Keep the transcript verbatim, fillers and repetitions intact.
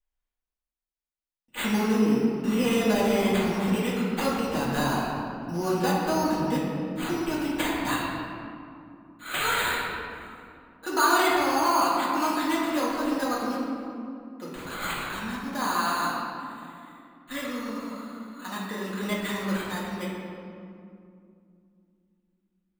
부모는 미래에 관한 정보를 듣고 있다가 무언가 떠오른 듯 성격을 탔다. 그 마을에서 자꾸만 가난들이 없어진다고 하더니 또 누가 가나 보다. 아이고, 가난들은 그네 타는 것이 나은데